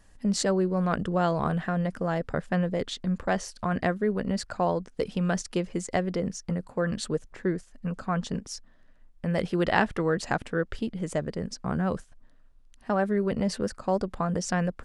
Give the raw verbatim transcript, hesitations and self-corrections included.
and so we will not dwell on how Nikolai Parfenovitch impressed on every witness called that he must give his evidence in accordance with truth and conscience, and that he would afterwards have to repeat his evidence on oath. How every witness was called upon to sign the